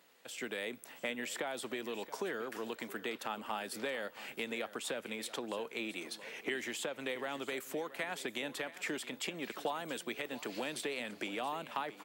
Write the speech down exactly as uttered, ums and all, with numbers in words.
Yesterday, and your skies will be a little clearer. We're looking for daytime highs there in the upper seventies to low eighties. Here's your seven-day round the bay forecast. Again, temperatures continue to climb as we head into Wednesday and beyond. High